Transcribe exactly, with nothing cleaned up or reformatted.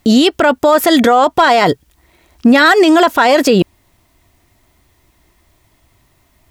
ഈ പ്രപ്പോസൽ ഡ്രോപ്പായാൽ ഞാൻ നിങ്ങളെ ഫയർ ചെയ്യും.